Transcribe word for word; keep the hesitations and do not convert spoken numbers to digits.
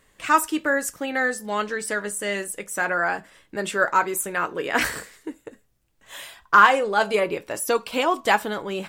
housekeepers, cleaners, laundry services, et cetera. And then sure, obviously not Leah. I love the idea of this. So Kale definitely